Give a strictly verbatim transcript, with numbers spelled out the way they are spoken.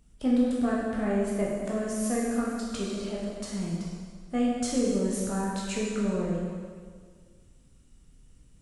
Kindled by the praise that those so constituted have obtained, they too will aspire to true glory.